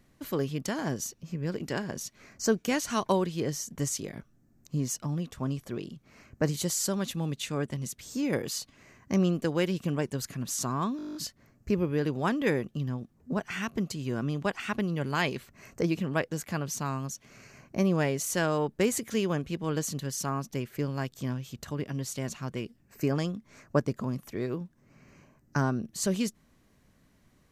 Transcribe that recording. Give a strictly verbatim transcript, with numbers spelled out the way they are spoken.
Hopefully he does. He really does. So guess how old he is this year? He's only twenty-three, but he's just so much more mature than his peers. I mean, the way that he can write those kind of songs, people really wondered, you know, what happened to you? I mean, what happened in your life that you can write those kind of songs? Anyway, so basically when people listen to his songs, they feel like, you know, he totally understands how they're feeling, what they're going through. Um, so he's